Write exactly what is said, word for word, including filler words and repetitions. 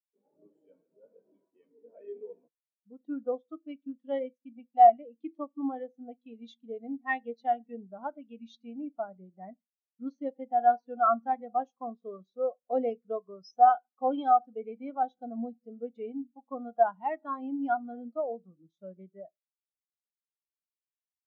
Bu tür dostluk ve kültürel etkinliklerle iki toplum arasındaki ilişkilerin her geçen gün daha da geliştiğini ifade eden Rusya Federasyonu Antalya Başkonsolosu Oleg Rogoz'da Konyaaltı Belediye Başkanı Muhittin Böceğin bu konuda her daim yanlarında olduğunu söyledi.